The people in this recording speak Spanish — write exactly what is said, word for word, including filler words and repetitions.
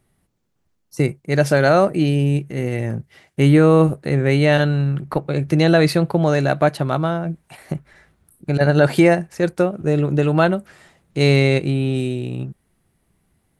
Sí, era sagrado y eh, ellos eh, veían, co- eh, tenían la visión como de la Pachamama, en la analogía, ¿cierto? Del, del humano. eh, y,